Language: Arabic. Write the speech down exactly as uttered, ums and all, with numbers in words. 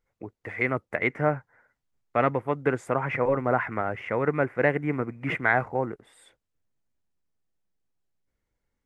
والطحينه بتاعتها. فانا بفضل الصراحه شاورما لحمه. الشاورما الفراخ دي ما بتجيش معايا خالص.